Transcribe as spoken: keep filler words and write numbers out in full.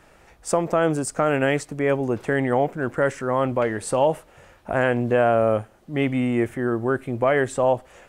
Sometimes it's kind of nice to be able to turn your opener pressure on by yourself, and uh, maybe if you're working by yourself,